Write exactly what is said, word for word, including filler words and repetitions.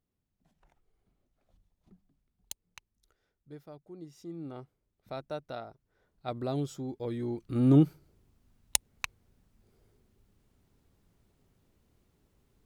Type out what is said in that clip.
Befakuni sinna fatata ablansu oyu nu.